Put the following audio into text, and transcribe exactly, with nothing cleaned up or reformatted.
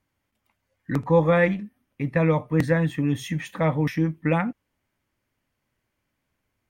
Le corail est alors présent sur le substrat rocheux plan.